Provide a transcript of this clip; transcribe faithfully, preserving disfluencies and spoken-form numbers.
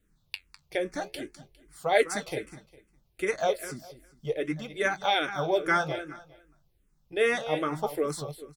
Kentucky Fried Chicken K F C ye adidibia a awo Ghana ne amanfoforo so